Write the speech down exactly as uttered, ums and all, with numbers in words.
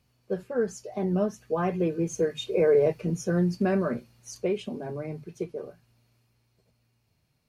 The first and most widely researched area concerns memory, spatial memory in particular.